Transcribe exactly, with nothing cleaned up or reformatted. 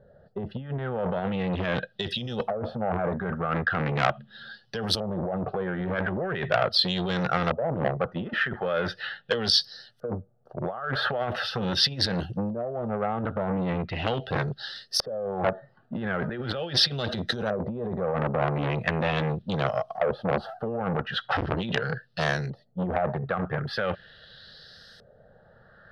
if you knew Aubameyang had, if you knew Arsenal had a good run coming up, there was only one player you had to worry about, so you went on Aubameyang. But the issue was there was, for large swaths of the season, no one around Aubameyang to help him. So, you know, it was always seemed like a good idea to go on Aubameyang, and then, you know, Arsenal's form, which is greater, and you had to dump him. So